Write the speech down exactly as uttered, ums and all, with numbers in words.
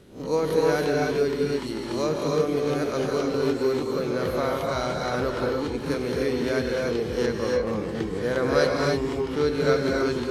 goto yaade mijoji goto mi heɓan gonɗum goni koye nafa ano ko ɗuuɗi keme joyi yaade keme jeego ere majji jooɗiraɓe